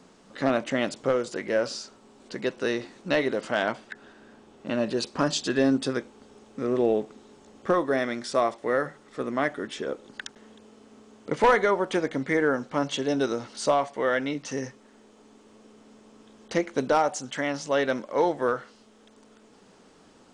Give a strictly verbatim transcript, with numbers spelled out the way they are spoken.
kind of transposed, I guess, to get the negative half, and I just punched it into the, the little programming software for the microchip. Before I go over to the computer and punch it into the software, I need to take the dots and translate them over